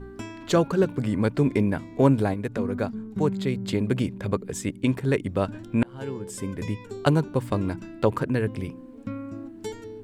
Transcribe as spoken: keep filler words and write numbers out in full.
ꯆꯥꯎꯈꯠꯂꯛꯄꯒꯤ ꯃꯇꯨꯡ ꯏꯟꯅ ꯑꯣꯟꯂꯥꯏꯟꯗ ꯇꯧꯔꯒ ꯄꯣꯠ ꯆꯩ ꯆꯦꯟꯕꯒꯤ ꯊꯕꯛ ꯑꯁꯤ ꯏꯟꯈꯠꯂꯛꯏꯕ ꯅꯍꯥꯔꯣꯜꯁꯤꯡꯗꯗꯤ ꯑꯉꯛꯄ ꯐꯪꯅ ꯇꯧꯈꯠꯅꯔꯛꯂꯤ꯫